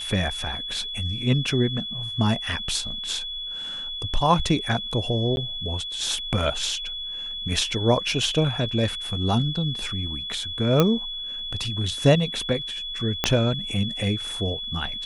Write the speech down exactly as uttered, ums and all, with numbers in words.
Fairfax in the interim of my absence. The party at the Hall was dispersed. Mister Rochester had left for London three weeks ago, but he was then expected to return in a fortnight.